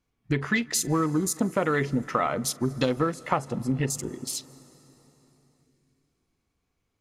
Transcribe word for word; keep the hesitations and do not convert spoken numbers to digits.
The Creeks were a loose confederation of tribes with diverse customs and histories.